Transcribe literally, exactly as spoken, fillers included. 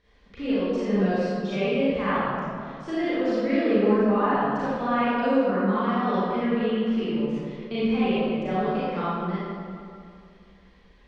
appeal to the most jaded palate, so that it was really worthwhile to fly over a mile of intervening fields in paying the delicate compliment.